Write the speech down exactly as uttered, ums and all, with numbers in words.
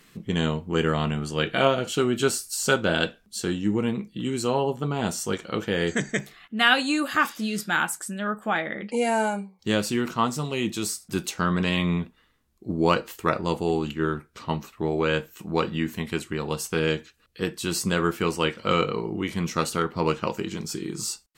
you know, later on it was like, oh, actually, we just said that, so you wouldn't use all of the masks. Like, okay. Now you have to use masks, and they're required. Yeah. Yeah, so you're constantly just determining what threat level you're comfortable with, what you think is realistic. It just never feels like, oh, we can trust our public health agencies.